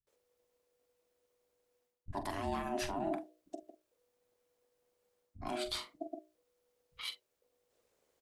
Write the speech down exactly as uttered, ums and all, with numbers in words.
Vor drei Jahren schon. Echt?